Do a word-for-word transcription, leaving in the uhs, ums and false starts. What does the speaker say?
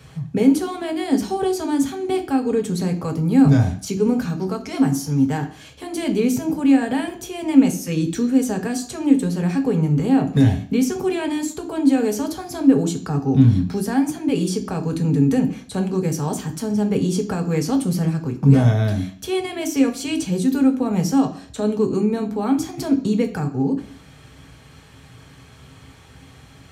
맨 처음에는 서울에서만 삼백 가구를 조사했거든요. 네. 지금은 가구가 꽤 많습니다. 현재 닐슨 코리아랑 티엔엠에스 이 두 회사가 시청률 조사를 하고 있는데요. 네. 닐슨 코리아는 수도권 지역에서 천삼백오십 가구, 음. 부산 삼백이십 가구 등등등 전국에서 사천삼백이십 가구에서 조사를 하고 있고요. 네. 티엔엠에스 역시 제주도를 포함해서 전국 읍면 포함 삼천이백 가구,